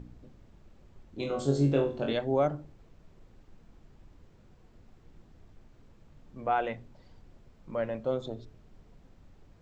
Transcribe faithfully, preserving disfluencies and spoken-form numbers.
Y no sé si te gustaría jugar. Vale. Bueno, entonces,